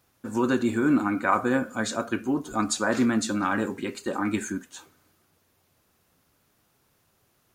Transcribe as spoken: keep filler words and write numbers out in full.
Wurde die Höhenangabe als Attribut an zweidimensionale Objekte angefügt.